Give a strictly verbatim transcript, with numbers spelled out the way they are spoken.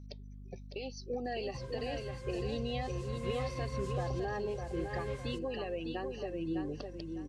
Es una de las tres líneas diosas infernales del castigo y la venganza divina.